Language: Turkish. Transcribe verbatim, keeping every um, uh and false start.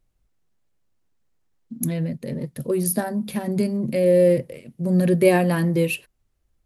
Evet, evet. O yüzden kendin e, bunları değerlendir.